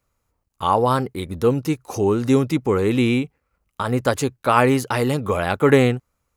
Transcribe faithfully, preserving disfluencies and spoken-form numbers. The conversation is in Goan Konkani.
आवान एकदम ती खोल देंवती पळयली आनी ताचें काळीज आयलें गळ्याकडेन.